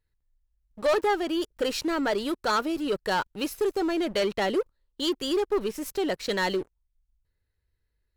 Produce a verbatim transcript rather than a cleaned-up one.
గోదావరి, కృష్ణా మరియు కావేరి యొక్క విస్తృతమైన డెల్టాలు ఈ తీరపు విశిష్ట లక్షణాలు.